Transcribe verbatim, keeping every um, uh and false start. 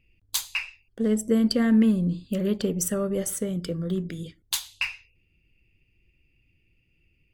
Pulezidenti Amin yaleeta ebisawo bya ssente mu Libya.